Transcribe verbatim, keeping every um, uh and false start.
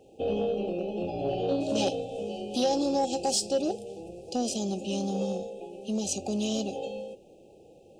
ピアノのお墓知ってる？父さんのピアノも今そこにある。